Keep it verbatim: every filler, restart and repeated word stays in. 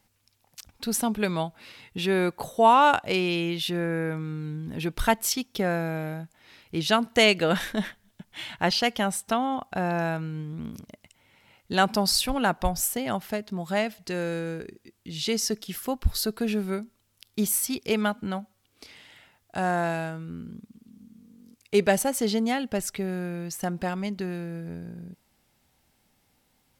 Tout simplement. Je crois et je, je pratique euh, et j'intègre à chaque instant euh, l'intention, la pensée, en fait, mon rêve de j'ai ce qu'il faut pour ce que je veux, ici et maintenant. Euh, et bien ça, c'est génial parce que ça me permet de,